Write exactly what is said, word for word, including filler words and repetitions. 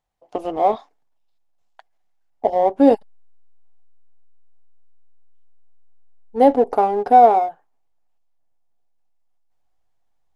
Buna. Abi ne bu kanka?